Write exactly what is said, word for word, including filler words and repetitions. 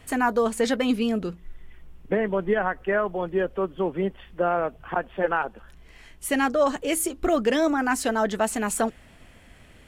Senador, seja bem-vindo. Bem, bom dia, Raquel, bom dia a todos os ouvintes da Rádio Senado. Senador, esse Programa Nacional de Vacinação